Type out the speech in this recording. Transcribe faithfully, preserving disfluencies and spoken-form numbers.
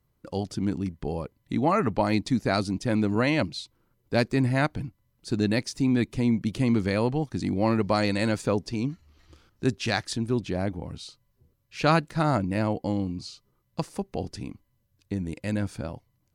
ultimately bought. He wanted to buy in two thousand ten the Rams. That didn't happen. So the next team that came became available, because he wanted to buy an N F L team, the Jacksonville Jaguars. Shad Khan now owns a football team in the N F L.